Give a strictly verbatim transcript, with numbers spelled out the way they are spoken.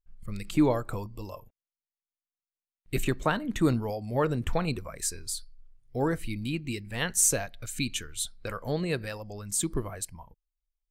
from the Q R code below. If you're planning to enroll more than twenty devices, or if you need the advanced set of features that are only available in supervised mode,